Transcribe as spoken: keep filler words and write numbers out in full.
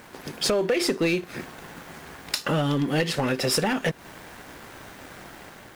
So basically, um, I just wanted to test it out.